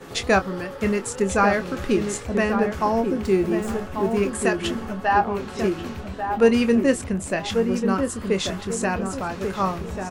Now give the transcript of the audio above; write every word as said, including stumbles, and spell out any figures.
government, in its desire for peace, abandoned all the duties with the exception of that on tea. But even this concession was not sufficient to satisfy the cause.